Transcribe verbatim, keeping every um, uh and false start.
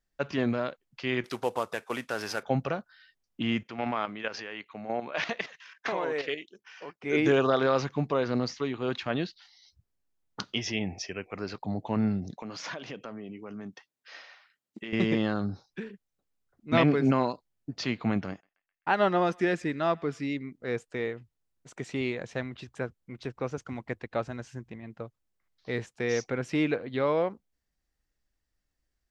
la tienda que tu papá te acolitase esa compra y tu mamá mirase ahí como, como Como ok, de, ok. de verdad le vas a comprar eso a nuestro hijo de ocho años. Y sí, sí recuerdo eso como con, con nostalgia también igualmente. Eh, No, men, pues, no, sí, coméntame. ah, no, nomás te iba a decir, no, pues sí, este, es que sí, sí hay muchas, cosas- muchas cosas como que te causan ese sentimiento. Este, pero sí, lo- yo